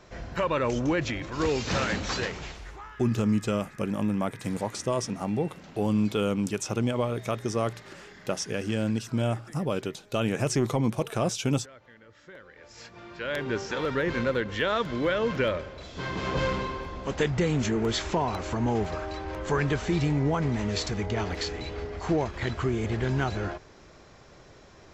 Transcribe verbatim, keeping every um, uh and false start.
How about a wedgie for old time's sake? Untermieter bei den Online-Marketing-Rockstars in Hamburg. Und ähm, jetzt hat er mir aber gerade gesagt, dass er hier nicht mehr arbeitet. Daniel, herzlich willkommen im Podcast. Schön, dass... Time to celebrate another job well done. But the danger was far from over. For in defeating one menace to the galaxy, Quark had created another